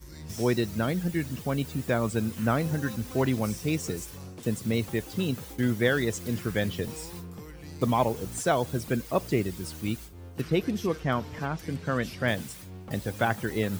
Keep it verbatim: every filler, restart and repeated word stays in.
voided nine hundred twenty-two thousand nine hundred forty-one cases since May fifteenth through various interventions. The model itself has been updated this week to take into account past and current trends and to factor in